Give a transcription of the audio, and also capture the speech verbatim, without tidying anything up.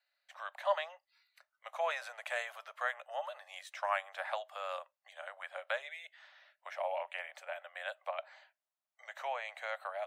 group coming, McCoy is in the cave with the pregnant woman, and he's trying to help her, you know, with her baby, which I'll, I'll get into that in a minute, but McCoy and Kirk are out